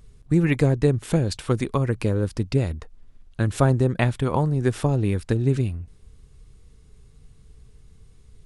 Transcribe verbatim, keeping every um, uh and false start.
We regard them first for the oracle of the dead, and find them after only the folly of the living.